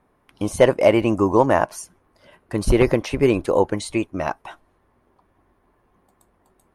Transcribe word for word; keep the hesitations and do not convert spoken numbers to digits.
Instead of editing Google Maps, consider contributing to OpenStreetMap.